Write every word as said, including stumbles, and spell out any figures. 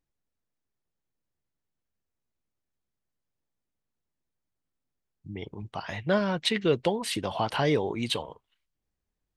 明白。那这个东西的话，它有一种